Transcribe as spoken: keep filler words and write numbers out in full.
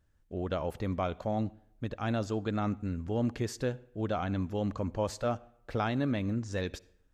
Oder auf dem Balkon mit einer sogenannten Wurmkiste oder einem Wurmkomposter kleine Mengen selbst